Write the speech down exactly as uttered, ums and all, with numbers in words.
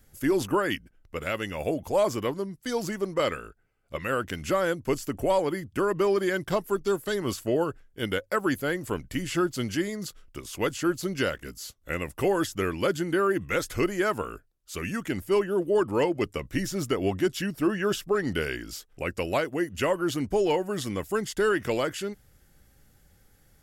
Feels great, but having a whole closet of them feels even better. American Giant puts the quality, durability, and comfort they're famous for into everything from t-shirts and jeans to sweatshirts and jackets. And of course, their legendary best hoodie ever. So you can fill your wardrobe with the pieces that will get you through your spring days, like the lightweight joggers and pullovers in the French Terry collection,